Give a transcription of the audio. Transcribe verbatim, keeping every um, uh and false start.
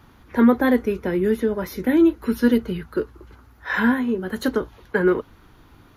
保たれていた友情が次第に崩れてゆく。はい。またちょっと、あの、